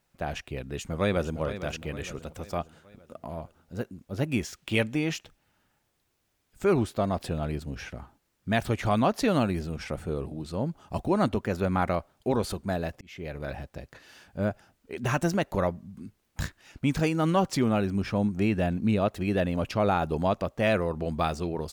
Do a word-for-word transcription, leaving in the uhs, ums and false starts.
kérdés, mert valójában ez egy moralitás kérdés volt. Tehát a, a, az egész kérdést fölhúzta a nacionalizmusra. Mert hogyha a nacionalizmusra fölhúzom, akkor onnantól kezdve már a oroszok mellett is érvelhetek. De hát ez mekkora... Mintha én a nacionalizmusom véden, miatt védeném a családomat a terrorbombázó orosz